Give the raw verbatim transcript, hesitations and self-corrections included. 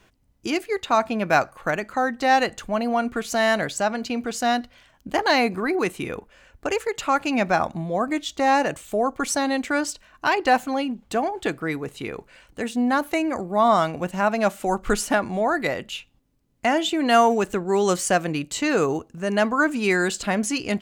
If you're talking about credit card debt at twenty-one percent or seventeen percent, then I agree with you. But if you're talking about mortgage debt at four percent interest, I definitely don't agree with you. There's nothing wrong with having a four percent mortgage. As you know, with the rule of seventy-two, the number of years times the interest